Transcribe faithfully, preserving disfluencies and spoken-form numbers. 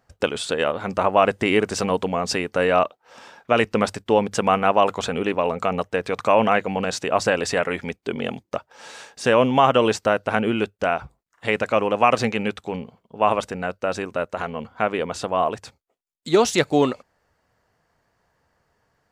ja häntähän vaadittiin irtisanoutumaan siitä ja välittömästi tuomitsemaan nämä valkoisen ylivallan kannattajat, jotka on aika monesti aseellisia ryhmittymiä, mutta se on mahdollista, että hän yllyttää heitä kadulle, varsinkin nyt, kun vahvasti näyttää siltä, että hän on häviämässä vaalit. Jos ja kun